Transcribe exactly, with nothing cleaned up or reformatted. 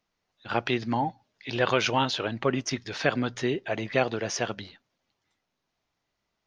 Rapidement, il les rejoint sur une politique de fermeté à l'égard de la Serbie.